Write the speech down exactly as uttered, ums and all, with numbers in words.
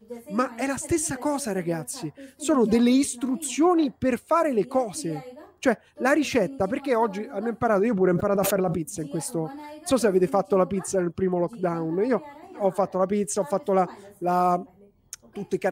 Ma è la stessa cosa, ragazzi. Sono delle istruzioni per fare le cose. Cioè, la ricetta, perché oggi hanno imparato, io pure ho imparato a fare la pizza in questo... Non so se avete fatto la pizza nel primo lockdown. Io ho fatto la pizza, ho fatto la... la tutti i